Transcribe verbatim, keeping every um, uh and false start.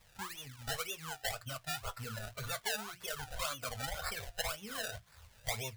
говорил не так, например, запомните, Александр, в нашей стране, а вот